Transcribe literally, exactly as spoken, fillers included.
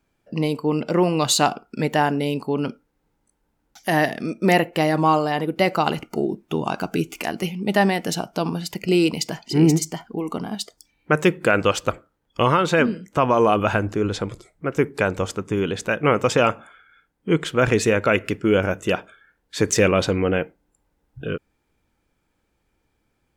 niin kuin rungossa mitään niin kuin, ää, merkkejä ja malleja, niin kuin dekaalit puuttuu aika pitkälti. Mitä mieltä sä oot tuommoisesta kliinistä, siististä mm. ulkonäöstä? Mä tykkään tosta. Onhan se mm. tavallaan vähän tylsä, mutta mä tykkään tosta tyylistä. No tosiaan yksi värisiä kaikki pyörät ja sitten siellä on semmoinen